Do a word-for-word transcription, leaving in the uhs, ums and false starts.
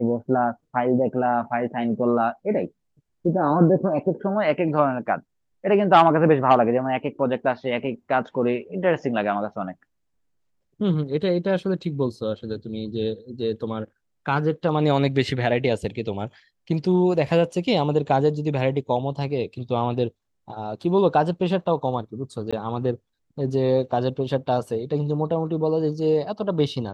বসলা, file দেখলা, file sign করলা, এটাই। কিন্তু আমার দেখো এক এক সময় এক এক ধরনের কাজ। এটা কিন্তু আমার কাছে বেশ ভালো লাগে, যেমন এক এক প্রজেক্ট আসে, এক এক কাজ করি, ইন্টারেস্টিং লাগে আমার কাছে অনেক। হম হম, এটা এটা আসলে ঠিক বলছো আসলে তুমি, যে যে তোমার কাজেরটা মানে অনেক বেশি ভ্যারাইটি আছে আর কি তোমার। কিন্তু দেখা যাচ্ছে কি আমাদের কাজের যদি ভ্যারাইটি কমও থাকে, কিন্তু আমাদের আহ কি বলবো কাজের প্রেশারটাও কম আর কি, বুঝছো? যে আমাদের এই যে কাজের প্রেশারটা আছে এটা কিন্তু মোটামুটি বলা যায় যে এতটা বেশি না।